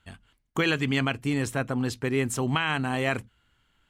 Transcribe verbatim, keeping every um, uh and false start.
Quella di Mia Martina è stata un'esperienza umana e artistica